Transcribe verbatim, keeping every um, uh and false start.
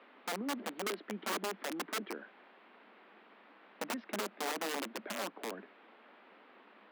remove the U S B cable from the printer. Disconnect the other end of the power cord